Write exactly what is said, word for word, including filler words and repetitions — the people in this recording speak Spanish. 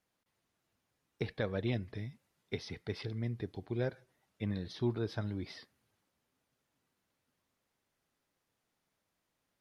Esta variante es especialmente popular en el sur de San Luis.